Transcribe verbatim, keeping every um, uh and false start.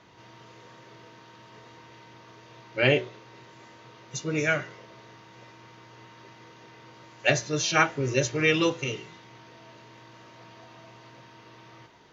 Right? That's where they are. That's the chakras. That's where they're located.